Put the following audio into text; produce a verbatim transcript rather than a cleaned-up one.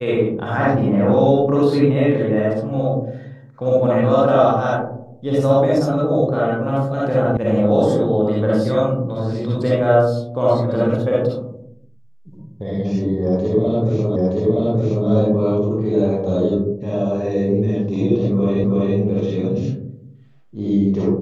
eh, ajá, el dinero produce dinero, la idea es como, como ponerlo a trabajar. Y he estado pensando como buscar alguna fuente de negocio o de inversión, no sé si tú tengas conocimientos al respecto. Eh, sí, ya tengo una persona adecuada porque la verdad yo ya he invertido, tengo varias, varias inversiones y te